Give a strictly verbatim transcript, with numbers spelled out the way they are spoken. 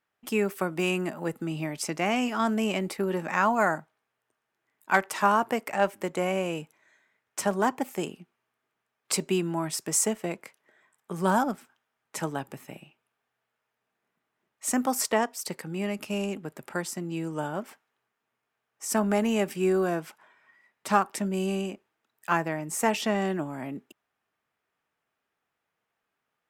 Thank you for being with me here today on the Intuitive Hour. Our topic of the day, telepathy. To be more specific, love telepathy. Simple steps to communicate with the person you love. So many of you have talked to me either in session or in